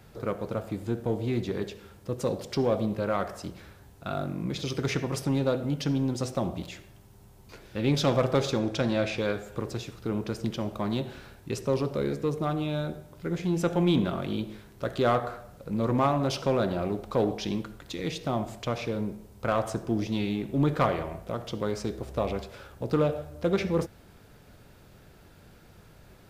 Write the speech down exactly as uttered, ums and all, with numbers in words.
która potrafi wypowiedzieć to, co odczuła w interakcji. Myślę, że tego się po prostu nie da niczym innym zastąpić. Największą wartością uczenia się w procesie, w którym uczestniczą konie, jest to, że to jest doznanie, którego się nie zapomina i tak jak normalne szkolenia lub coaching gdzieś tam w czasie pracy później umykają, tak? Trzeba je sobie powtarzać. O tyle tego się po prostu